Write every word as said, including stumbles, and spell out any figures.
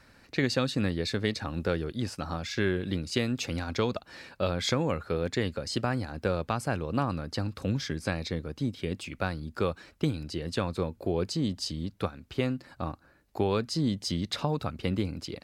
这个消息呢也是非常的有意思的哈，是领先全亚洲的。呃，首尔和这个西班牙的巴塞罗那呢，将同时在这个地铁举办一个电影节，叫做国际级短片啊、呃，国际级超短片电影节。